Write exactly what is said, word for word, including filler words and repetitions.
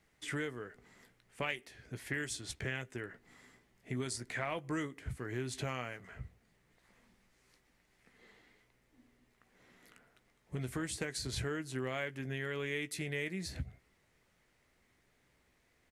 River, fight the fiercest panther. He was the cow brute for his time. When the first Texas herds arrived in the early eighteen eighties,